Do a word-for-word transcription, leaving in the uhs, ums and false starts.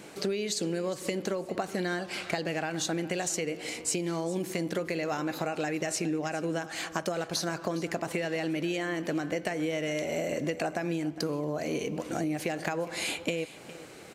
Construir un nuevo centro ocupacional que albergará no solamente la sede, sino un centro que le va a mejorar la vida sin lugar a duda a todas las personas con discapacidad de Almería en temas de talleres, de tratamiento, eh, bueno, y al fin y al cabo. Eh,